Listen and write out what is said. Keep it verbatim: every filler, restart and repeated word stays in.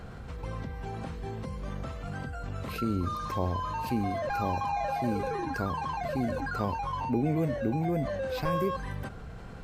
Khỉ thỏ, khỉ thỏ, khỉ thỏ, khỉ thỏ. Đúng luôn, đúng luôn. Sang tiếp.